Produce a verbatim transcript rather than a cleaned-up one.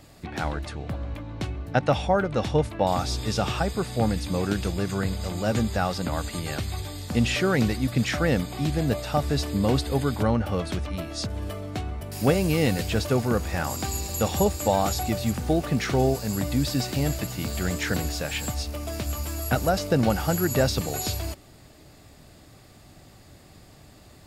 power tool. At the heart of the Hoof Boss is a high-performance motor delivering eleven thousand R P M, ensuring that you can trim even the toughest, most overgrown hooves with ease. Weighing in at just over a pound, the Hoof Boss gives you full control and reduces hand fatigue during trimming sessions. At less than one hundred decibels,